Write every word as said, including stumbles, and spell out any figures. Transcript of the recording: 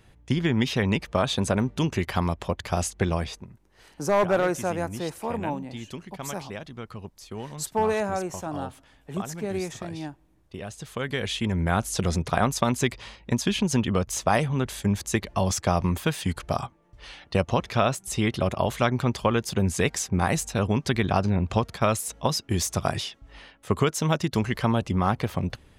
Die will Michael Nickbasch in seinem Dunkelkammer-Podcast beleuchten. Zaoberali sa viacej formou než obsahom. Spoliehali sa na lidské riešenia. Die erste Folge erschien im März zweitausenddreiundzwanzig. Inzwischen sind über zweihundertfünfzig Ausgaben verfügbar. Der Podcast zählt laut Auflagenkontrolle zu den sechs meist heruntergeladenen Podcasts aus Österreich. Vor kurzem hat die Dunkelkammer die Marke von